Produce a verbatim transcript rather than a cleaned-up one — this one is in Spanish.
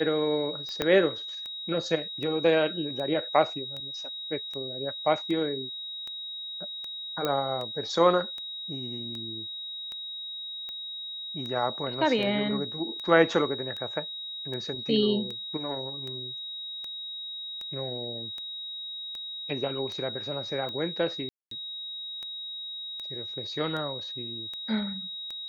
severos. No sé, yo le daría espacio en ese aspecto, daría espacio el, a la persona y, y ya, pues Está no sé, bien. yo creo que tú, tú has hecho lo que tenías que hacer, en el sentido, sí. tú no, no, él ya luego si la persona se da cuenta, si, si reflexiona o si,